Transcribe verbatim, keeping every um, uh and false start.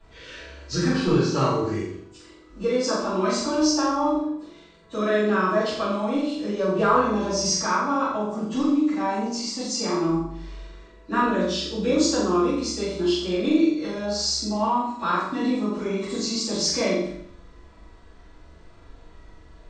Zakaj razstavo gre? Gre za panojsko razstavo, torej na več panojih je objavljena raziskava o kulturni krajini Cistercijanov. Namreč obe ustanovi, ki ste jih našteli, smo partnerji v projektu Cisterscape.